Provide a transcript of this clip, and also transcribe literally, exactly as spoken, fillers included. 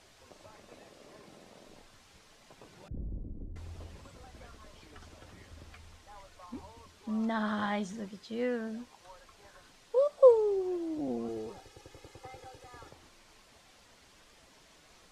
Nice, look at you. Woohoo!